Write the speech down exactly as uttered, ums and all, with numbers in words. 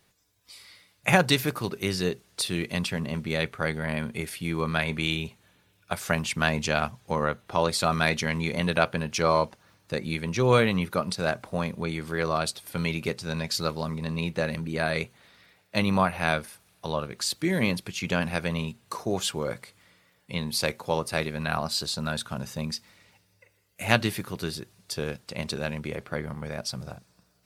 How difficult is it to enter an M B A program if you were maybe a French major or a poli-sci major and you ended up in a job that you've enjoyed and you've gotten to that point where you've realized, for me to get to the next level, I'm going to need that M B A, and you might have a lot of experience, but you don't have any coursework in, say, qualitative analysis and those kind of things. How difficult is it to, to enter that M B A program without some of that?